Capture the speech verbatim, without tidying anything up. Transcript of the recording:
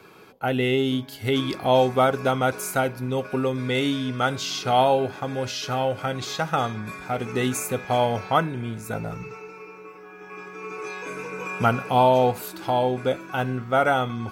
علیک هی آوردمت صد نقل و می، من شاهم و شاهنشهم پرده سپاهان می زنم. من آفتاب انورم